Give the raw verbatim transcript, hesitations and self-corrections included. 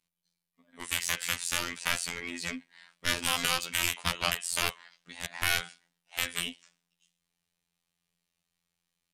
with the exception of sodium, potassium, magnesium, whereas non-metals are usually quite light, so we have heavy